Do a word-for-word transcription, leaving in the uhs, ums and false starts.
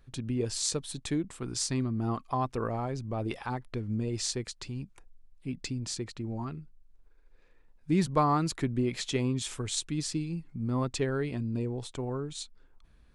to be a substitute for the same amount authorized by the Act of May sixteenth, eighteen sixty-one. These bonds could be exchanged for specie, military, and naval stores,